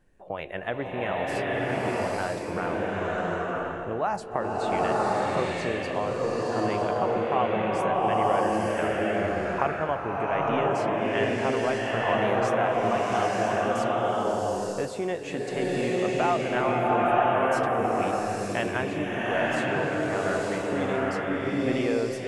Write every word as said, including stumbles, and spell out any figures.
point, and everything else organized around it. The last part of this unit focuses on overcoming a couple problems that many writers encounter. How to come up with good ideas, and how to write for an audience that might not want to listen. This unit should take you about an hour and forty-five minutes to complete, and as you progress, you'll encounter brief readings, videos,